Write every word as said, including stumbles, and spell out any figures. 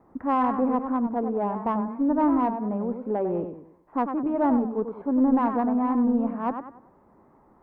가 देहा फाहामसालिया बांसिन रां आरजिनाय उसिलायै सासे बेरामिखौ थिसननो नाजानाया नेहाद